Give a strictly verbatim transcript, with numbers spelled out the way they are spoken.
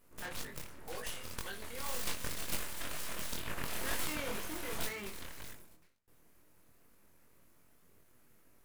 Oxe, mas de onde? Meu filho, simplesmente